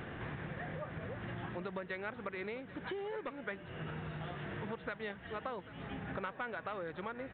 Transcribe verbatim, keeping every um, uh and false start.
Untuk boncengar seperti ini kecil banget footstepnya, nggak tahu kenapa, nggak tahu ya, cuman nih